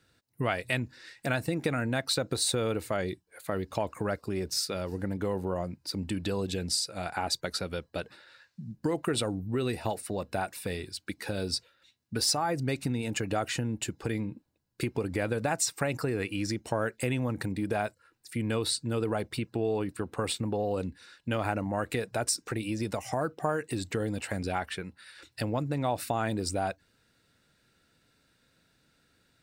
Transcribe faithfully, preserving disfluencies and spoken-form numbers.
Right. And and I think in our next episode, if I if I recall correctly, it's uh, we're going to go over on some due diligence uh, aspects of it. But brokers are really helpful at that phase because besides making the introduction to putting people together, that's frankly the easy part. Anyone can do that. If you know know the right people, if you're personable and know how to market, that's pretty easy. The hard part is during the transaction. And one thing I'll find is that